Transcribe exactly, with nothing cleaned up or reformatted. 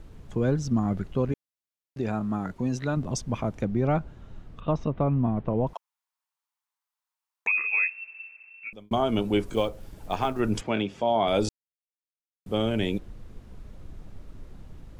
ويلز مع فيكتوريا مع كوينزلاند أصبحت كبيرة، خاصة مع توقع. At the moment we've got one hundred twenty fires burning.